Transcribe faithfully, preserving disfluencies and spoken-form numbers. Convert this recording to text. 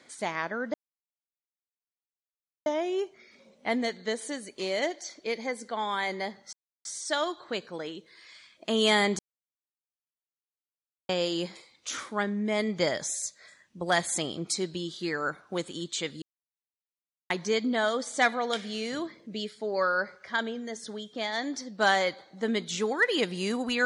Saturday, and that this is it. It has gone so quickly, and a tremendous blessing to be here with each of you. I did know several of you before coming this weekend, but the majority of you, we are